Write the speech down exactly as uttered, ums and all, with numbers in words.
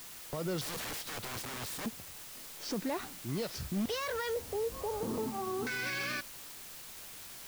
Подожди, что это у нас? Сопля? Нет. Первым.